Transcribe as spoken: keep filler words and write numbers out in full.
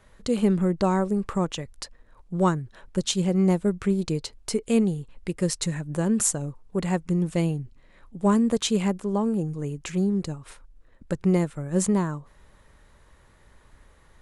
to him her darling project, one that she had never breathed to any, because to have done so would have been vain, one that she had longingly dreamed of, but never as now.